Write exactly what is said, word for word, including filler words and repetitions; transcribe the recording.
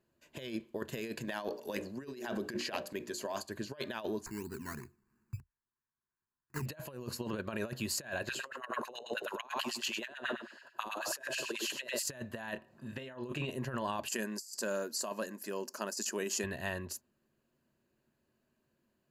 hey, Ortega can now like really have a good shot to make this roster, because right now it looks a little bit muddy. It definitely looks a little bit muddy, like you said. I just remember that the Rockies G M, uh, essentially Schmidt, said that they are looking at internal options to solve an infield kind of situation, and